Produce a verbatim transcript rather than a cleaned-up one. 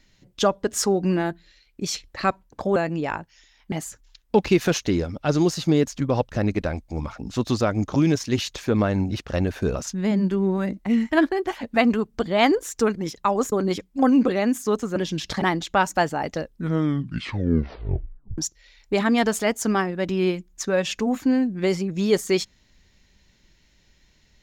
jobbezogene. Ich habe großen Ja. Yes. Okay, verstehe. Also muss ich mir jetzt überhaupt keine Gedanken machen. Sozusagen grünes Licht für mein Ich brenne für was. Wenn du, wenn du brennst und nicht aus und nicht unbrennst, sozusagen ein Stress. Nein, Spaß beiseite. Ich hoffe. Wir haben ja das letzte Mal über die zwölf Stufen, wie, wie es sich